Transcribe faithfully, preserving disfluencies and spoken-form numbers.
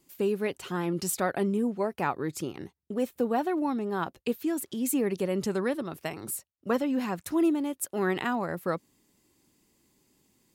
favorite time to start a new workout routine. With the weather warming up, it feels easier to get into the rhythm of things. Whether you have twenty minutes or an hour for a